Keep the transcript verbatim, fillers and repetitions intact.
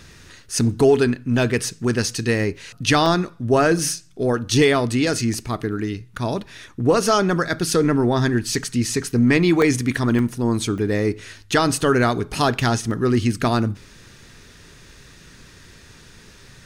some golden nuggets with us today. John was, or J L D as he's popularly called, was on number episode number one hundred sixty-six, The Many Ways to Become an Influencer Today. John started out with podcasting, but really he's gone